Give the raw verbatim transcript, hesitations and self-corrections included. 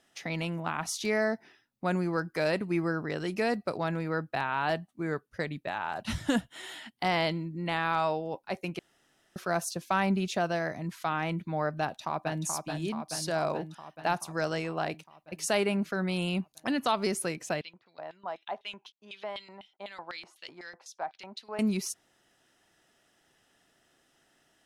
training last year, when we were good, we were really good. But when we were bad, we were pretty bad. And now I think it's for us to find each other and find more of that top end top speed. End, top end, so top end, top end, that's top really end, like top end, exciting for me. And it's obviously exciting to win. Like, I think even in a race that you're expecting to win, you